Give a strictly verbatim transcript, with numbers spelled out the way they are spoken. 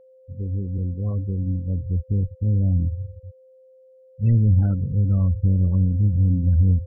به بالبعض المقدس طبعا نمی هب إلى فرعون إنه